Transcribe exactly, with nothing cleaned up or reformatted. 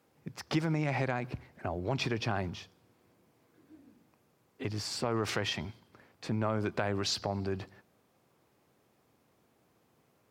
It's given me a headache and I want you to change. It is so refreshing to know that they responded